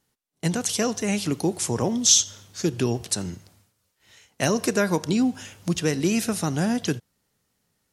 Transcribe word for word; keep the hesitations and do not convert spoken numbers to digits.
En dat geldt eigenlijk ook voor ons, gedoopten. Elke dag opnieuw moeten wij leven vanuit het